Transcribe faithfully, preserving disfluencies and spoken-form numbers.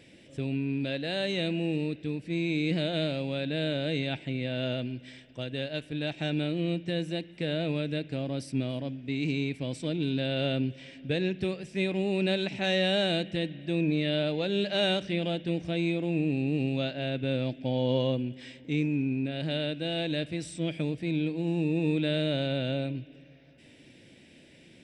ثم لا يموت فيها ولا يحيا قد أفلح من تزكى وذكر اسم ربه فصلى بل تؤثرون الحياة الدنيا والآخرة خير وأبقى إن هذا لفي الصحف الأولى